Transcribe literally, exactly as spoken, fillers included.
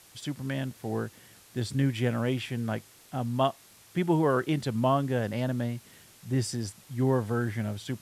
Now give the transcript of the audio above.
Superman for this new generation, like uh, mu- people who are into manga and anime. This is your version of Superman.